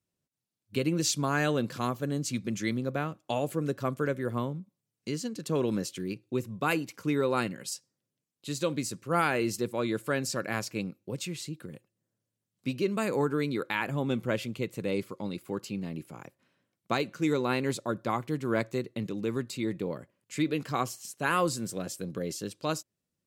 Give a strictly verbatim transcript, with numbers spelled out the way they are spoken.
Getting the smile and confidence you've been dreaming about, all from the comfort of your home, isn't a total mystery with Byte clear aligners. Just don't be surprised if all your friends start asking, what's your secret? Begin by ordering your at-home impression kit today for only fourteen ninety-five dollars. Byte clear aligners are doctor-directed and delivered to your door. Treatment costs thousands less than braces. Plus,